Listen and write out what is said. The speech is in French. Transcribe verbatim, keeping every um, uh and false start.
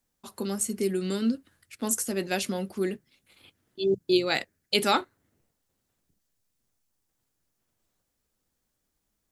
Comment c'était le monde. Je pense que ça va être vachement cool. Et, et ouais. Et toi?